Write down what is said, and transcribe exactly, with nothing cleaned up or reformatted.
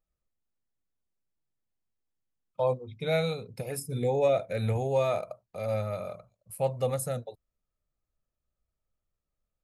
هو المشكلة تحس اللي هو اللي هو آه فضة مثلا.